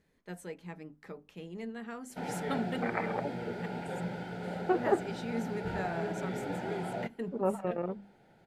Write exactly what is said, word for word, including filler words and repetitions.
That's like having cocaine in the house for someone who has, who has issues with uh, substances. And uh-huh. so